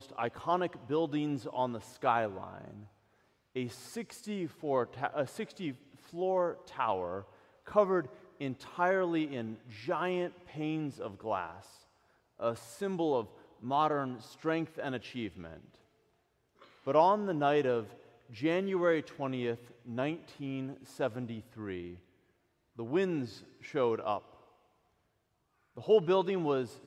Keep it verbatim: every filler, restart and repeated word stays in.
iconic buildings on the skyline, a sixty-four ta- a sixty-floor tower covered entirely in giant panes of glass, a symbol of modern strength and achievement. But on the night of January twentieth, nineteen seventy-three, the winds showed up. The whole building was